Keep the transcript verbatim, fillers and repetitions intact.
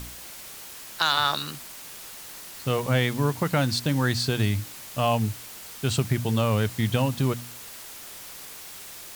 Um, so, hey, real quick on Stingray City, um, just so people know, if you don't do it